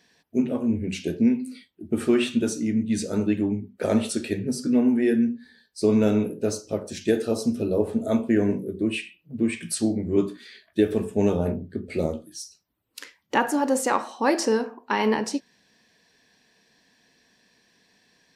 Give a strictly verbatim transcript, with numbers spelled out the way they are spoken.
und auch in den Städten befürchten, dass eben diese Anregungen gar nicht zur Kenntnis genommen werden, sondern dass praktisch der Trassenverlauf von Amprion durch, durchgezogen wird, der von vornherein geplant ist. Dazu hat es ja auch heute einen Artikel